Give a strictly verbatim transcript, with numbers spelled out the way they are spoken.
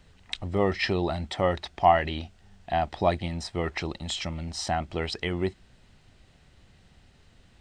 virtual and third-party uh, plugins, virtual instruments, samplers, everything.